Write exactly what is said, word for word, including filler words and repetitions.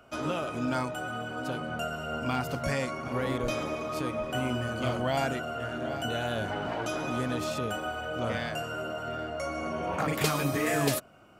Look, you know, check it. Monster Pack, Raider, check it. Demons, Young Roddy, yeah, yeah, we in this shit. Look. Yeah. I be counting bills.